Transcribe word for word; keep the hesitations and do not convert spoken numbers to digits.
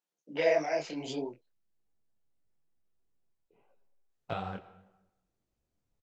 جاية معايا في النزول. آه